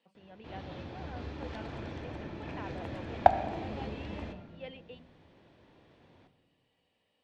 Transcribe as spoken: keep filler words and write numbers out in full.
assim, amigável, nem não foi nada, não foi nada. E ele